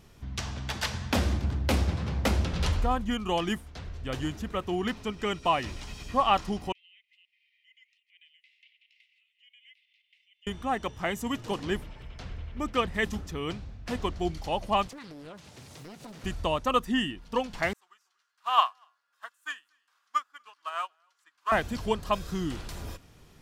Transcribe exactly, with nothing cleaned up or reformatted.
การยืนรอลิฟต์อย่ายืนชิดประตูลิฟต์จนเกินไปเพราะอาจถูกคนยืนใกล้กับแผงสวิตช์กดลิฟต์เมื่อเกิดเหตุฉุกเฉินให้กดปุ่มขอความช่วยเหลือติดต่อเจ้าหน้าที่ตรงแผงสวิตช์ ห้า แท็กซี่เมื่อขึ้นรถแล้วสิ่งแรกที่ควรทำคือ